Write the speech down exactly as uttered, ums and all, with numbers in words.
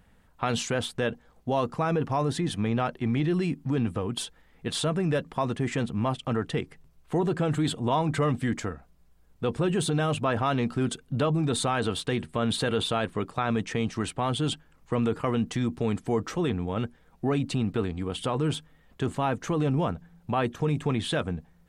Han stressed that while climate policies may not immediately win votes, it's something that politicians must undertake for the country's long-term future. The pledges announced by Han includes doubling the size of state funds set aside for climate change responses from the current two point four trillion won, or eighteen billion U S dollars, to five trillion won by twenty twenty-seven,